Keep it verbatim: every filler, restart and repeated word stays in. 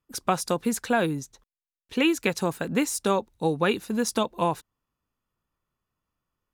Next bus stop is closed. Please get off at this stop or wait for the stop after.